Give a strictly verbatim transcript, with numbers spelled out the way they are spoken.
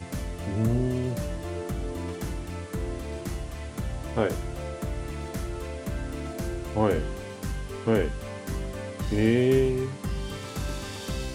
うーん。はい。はい。はい。へえ。